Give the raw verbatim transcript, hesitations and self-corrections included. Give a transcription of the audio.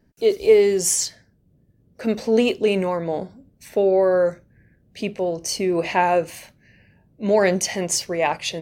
it is completely normal for people to have more intense reactions.